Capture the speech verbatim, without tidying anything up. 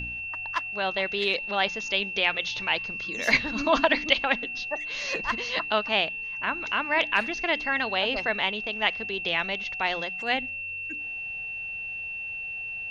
Will there be, will I sustain damage to my computer? Water damage. Okay, I'm I'm ready. I'm just gonna turn away okay. from anything that could be damaged by liquid.